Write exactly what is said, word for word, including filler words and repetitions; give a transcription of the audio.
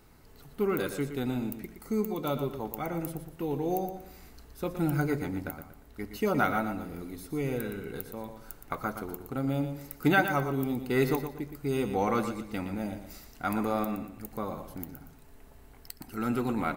속도를 냈을 때는 피크보다도 더 빠른 속도로 서핑을 하게 됩니다. 튀어나가는 거예요. 여기 스웰에서 바깥쪽으로. 그러면 그냥 가버리면 계속 피크에 멀어지기 때문에 아무런 효과가 없습니다. 결론적으로 말,